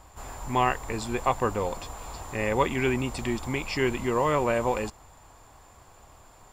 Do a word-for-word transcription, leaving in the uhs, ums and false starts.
mark is the upper dot. Uh, what you really need to do is to make sure that your oil level is